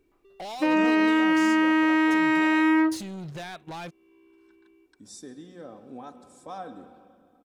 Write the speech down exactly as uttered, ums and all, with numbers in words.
all to that live. E seria um ato falho